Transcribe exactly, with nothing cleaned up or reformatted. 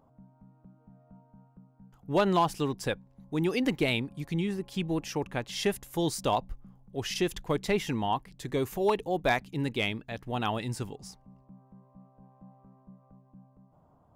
One last little tip. When you're in the game, you can use the keyboard shortcut Shift full stop or Shift quotation mark to go forward or back in the game at one hour intervals.